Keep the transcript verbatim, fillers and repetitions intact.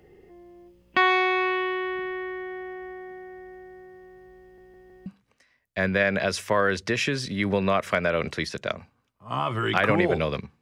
And then as far as dishes, you will not find that out until you sit down. Ah, very cool. I don't even know them.